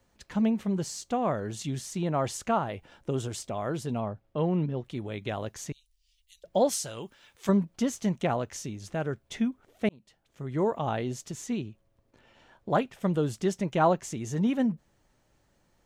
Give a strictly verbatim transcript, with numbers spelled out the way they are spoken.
coming from the stars you see in our sky. Those are stars in our own Milky Way galaxy. And also from distant galaxies that are too faint for your eyes to see. Light from those distant galaxies and even